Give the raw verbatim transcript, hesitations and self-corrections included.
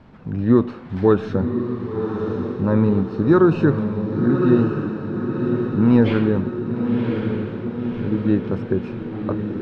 Льют больше на мельницу верующих людей, нежели людей, так сказать,